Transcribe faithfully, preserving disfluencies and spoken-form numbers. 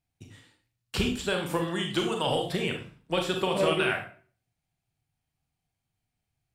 keeps them from redoing the whole team. What's your thoughts on that?